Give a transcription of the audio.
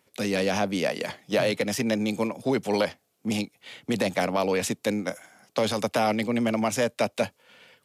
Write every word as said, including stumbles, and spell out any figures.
voittajia ja häviäjiä. Ja eikä ne sinne niin kuin huipulle mihin, mitenkään valu. Ja sitten toisaalta tämä on niin kuin nimenomaan se, että, että